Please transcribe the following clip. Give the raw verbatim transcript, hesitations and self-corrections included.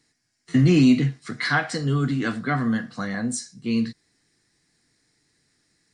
The need for continuity of government plans gained